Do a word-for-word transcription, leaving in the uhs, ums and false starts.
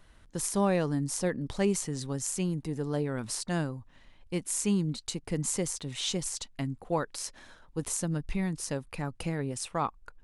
The soil in certain places was seen through the layer of snow. It seemed to consist of schist and quartz, with some appearance of calcareous rock.